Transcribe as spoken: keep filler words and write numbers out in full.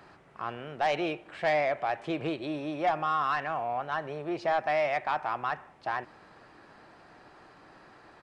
അന്തരീക്ഷേ പഥിഭിരീയമാനോ ന നിവിശതേ കഥമച്ചൻ